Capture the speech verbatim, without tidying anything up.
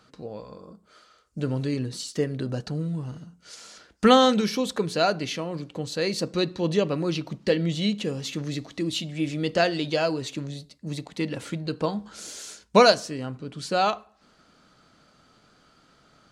pour euh, demander le système de bâton. Euh, plein de choses comme ça, d'échanges ou de conseils. Ça peut être pour dire, bah moi j'écoute telle musique, est-ce que vous écoutez aussi du heavy metal les gars, ou est-ce que vous, vous écoutez de la flûte de Pan? Voilà, c'est un peu tout ça.